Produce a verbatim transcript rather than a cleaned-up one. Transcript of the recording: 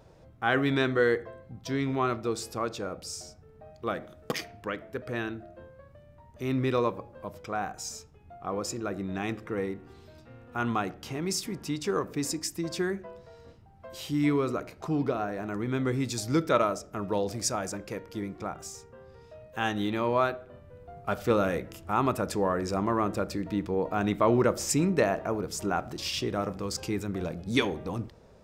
I remember doing one of those touch-ups, like break the pen in middle of, of class. I was in like in ninth grade, and my chemistry teacher or physics teacher, he was like a cool guy, and I remember he just looked at us and rolled his eyes and kept giving class. And you know what? I feel like I'm a tattoo artist, I'm around tattooed people, and if I would have seen that, I would have slapped the shit out of those kids and be like, yo, don't